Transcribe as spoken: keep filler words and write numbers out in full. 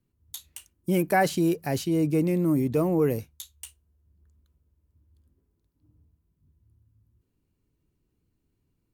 Yínká ṣe àṣeyege nínú ìdánwò rẹ̀.